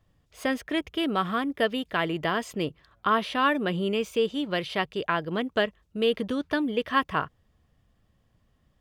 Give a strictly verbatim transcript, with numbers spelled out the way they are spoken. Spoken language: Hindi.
संस्कृत के महान कवि कालिदास ने आषाढ़ महीने से ही वर्षा के आगमन पर मेघदूतम् लिखा था।